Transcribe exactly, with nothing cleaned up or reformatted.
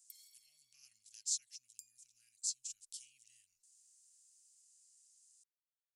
but all the bottom of that section of the North Atlantic seems to have caved in.